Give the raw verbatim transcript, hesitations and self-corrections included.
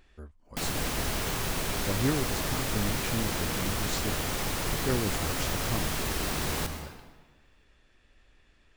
For here it was confirmation of the dangerous sleep, that there was worse to come.